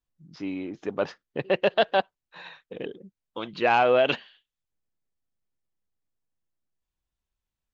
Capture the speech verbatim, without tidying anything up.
Sí, te parece. El- Un jaguar.